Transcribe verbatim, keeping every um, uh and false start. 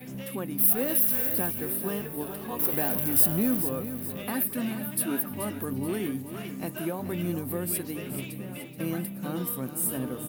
twenty-fifth, Doctor Flint will talk about his new book, Aftermaths with Harper Lee, at the Auburn University and Conference Center.